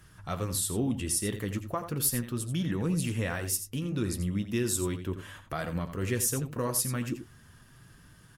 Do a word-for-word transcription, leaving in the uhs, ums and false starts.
avançou de cerca de quatrocentos bilhões de reais em dois mil e dezoito para uma projeção próxima de